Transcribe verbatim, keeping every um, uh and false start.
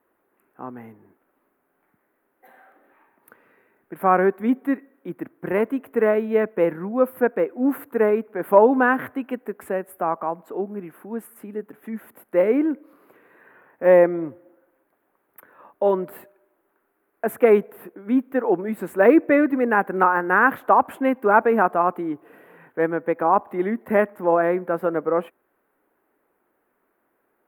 Amen. Wir fahren heute weiter in der Predigtreihe «Berufen, beauftragt, bevollmächtigt». Ihr seht es hier ganz unten in der Fußzeile, der fünfte Teil. Ähm, und es geht weiter um unser Leitbild. Wir nehmen den nächsten Abschnitt. Und eben, ich habe hier die, wenn man begabte Leute hat, die einem da so eine Broschüre